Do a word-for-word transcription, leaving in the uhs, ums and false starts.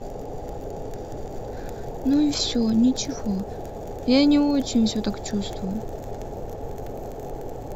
Ну и все, ничего. Я не очень все так чувствую.